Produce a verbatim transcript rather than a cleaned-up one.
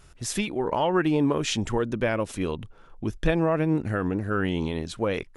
His feet were already in motion toward the battlefield, with Penrod and Herman hurrying in his wake.